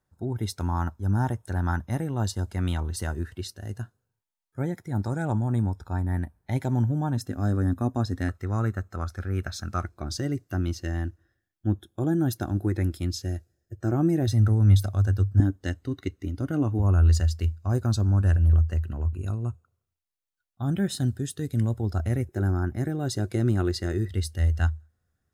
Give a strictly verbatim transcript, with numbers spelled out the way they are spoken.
puhdistamaan ja määrittelemään erilaisia kemiallisia yhdisteitä. Projekti on todella monimutkainen, eikä mun humanistiaivojen kapasiteetti valitettavasti riitä sen tarkkaan selittämiseen, mutta olennaista on kuitenkin se, että Ramirezin ruumiista otetut näytteet tutkittiin todella huolellisesti aikansa modernilla teknologialla. Anderson pystyikin lopulta erittelemään erilaisia kemiallisia yhdisteitä,